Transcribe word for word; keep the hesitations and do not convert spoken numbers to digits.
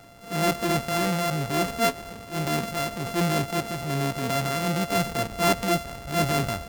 fünfundvierzig Minuten, da haben die uns das wirklich,